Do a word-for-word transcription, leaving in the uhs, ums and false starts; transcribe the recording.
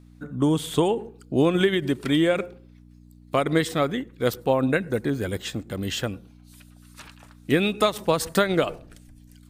do so only with the prior permission of the respondent, that is Election Commission. ఇంత స్పష్టంగా